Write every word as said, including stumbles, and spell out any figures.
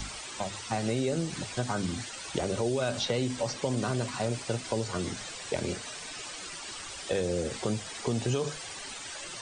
روحانيا مختلف عني، يعني هو شايف اصلا معنى الحياه مختلف خالص عني. يعني آه كنت كنت شفت